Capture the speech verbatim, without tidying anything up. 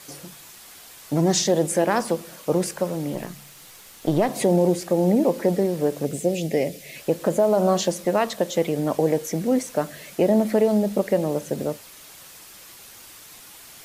Вона ширить заразу руського міра. І я цьому руському міру кидаю виклик завжди. Як казала наша співачка чарівна Оля Цибульська, Ірина Фаріон не прокинулася два